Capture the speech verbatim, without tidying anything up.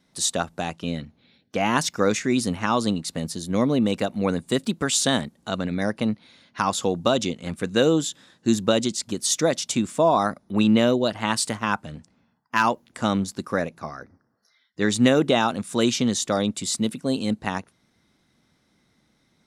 to stuff back in. Gas, groceries, and housing expenses normally make up more than fifty percent of an American household budget, and for those whose budgets get stretched too far, we know what has to happen. Out comes the credit card. There's no doubt inflation is starting to significantly impact